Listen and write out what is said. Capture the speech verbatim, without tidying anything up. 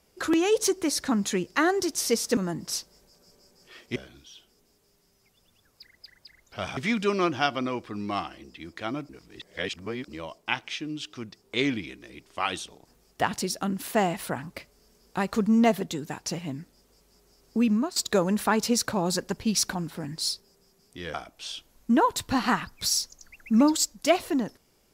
created this country and its system. Yes. Perhaps if you do not have an open mind, you cannot investigate. Your actions could alienate Faisal. That is unfair, Frank. I could never do that to him. We must go and fight his cause at the peace conference. Yeah, perhaps. Not perhaps. Most definitely.